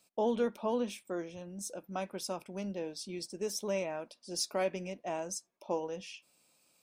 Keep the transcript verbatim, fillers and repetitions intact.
Older Polish versions of Microsoft Windows used this layout, describing it as "Polish".